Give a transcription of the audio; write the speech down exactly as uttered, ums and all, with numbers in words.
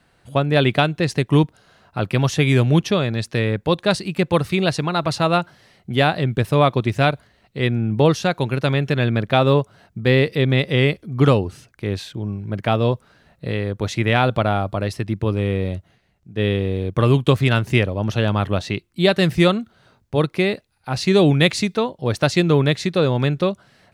Juan de Alicante, este club al que hemos seguido mucho en este podcast y que por fin la semana pasada ya empezó a cotizar en bolsa, concretamente en el mercado B M E Growth, que es un mercado eh, pues ideal para, para este tipo de, de producto financiero, vamos a llamarlo así. Y atención, porque ha sido un éxito, o está siendo un éxito de momento,